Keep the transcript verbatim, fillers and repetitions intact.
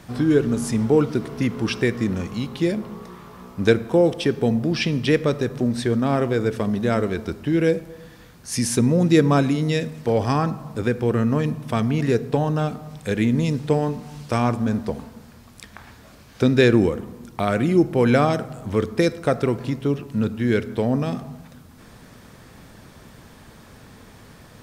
Thyer në simbol të këtij pushteti në ikje, ndërkohë që po mbushin xhepat e funksionarëve dhe familjarëve të tyre, si sëmundje malinje po hanë dhe po rënojnë familjet tona, rinin ton, të ardhmen ton. Të nderuar, ariu polar vërtet ka trokitur në dyer tona,